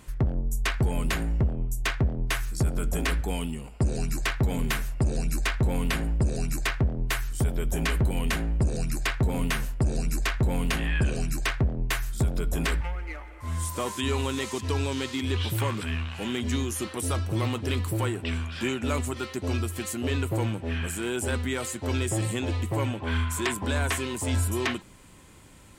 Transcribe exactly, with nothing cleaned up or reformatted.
Coño, se te tiene coño. Coño, coño, coño, coño, coño. Se te tiene coño. Coño, coño, coño, coño, coño. Se te tiene coño. Stoute jongen, ik wil tongen met die lippen van me. Om mijn juice, super sap, laat me drinken van je. Duurt lang voordat ik kom, dat vindt ze minder van me. Maar ze is happy als ze komt, nee, ze hindert die van me. Ze is blij als ze me ziet, ze wil me